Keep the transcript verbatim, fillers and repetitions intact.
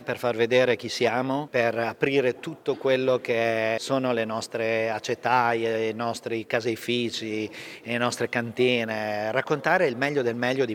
per far vedere chi siamo, per aprire tutto quello che sono le nostre acetaie, i nostri caseifici, le nostre cantine, raccontare il meglio del meglio di